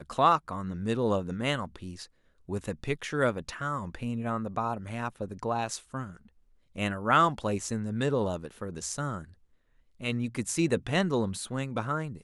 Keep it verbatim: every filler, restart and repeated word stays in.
A clock on the middle of the mantelpiece with a picture of a town painted on the bottom half of the glass front, and a round place in the middle of it for the sun, and you could see the pendulum swing behind it.